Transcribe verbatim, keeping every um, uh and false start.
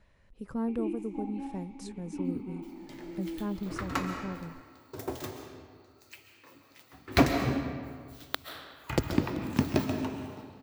He climbed over the wooden fence resolutely and found himself in the garden.